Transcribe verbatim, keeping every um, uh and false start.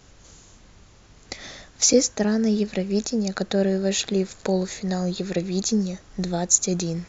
все страны евровидения которые вошли в полуфинал евровидения двадцать один